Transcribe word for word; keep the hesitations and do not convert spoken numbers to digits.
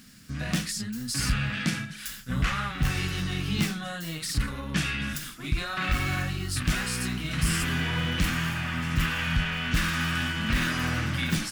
backs in the sun. Now I'm waiting to hear my next call. We got our ideas pressed against the wall.